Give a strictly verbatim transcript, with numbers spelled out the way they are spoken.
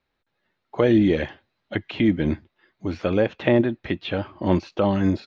Cuellar, a Cuban, was the left-handed pitcher on Stein's